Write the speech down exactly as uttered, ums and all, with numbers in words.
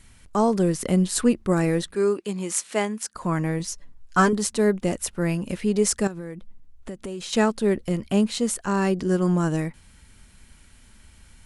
Alders and sweetbriars grew in his fence corners, undisturbed that spring if he discovered that they sheltered an anxious-eyed little mother.